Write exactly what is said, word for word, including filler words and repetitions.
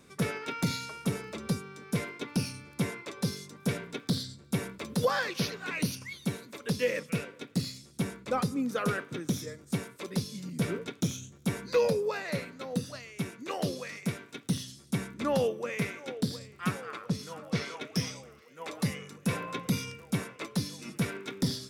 Why should I scream for the devil? That means I represent for the evil. No way, no way, no way, no way, no way, uh-uh. no way, no way, no way.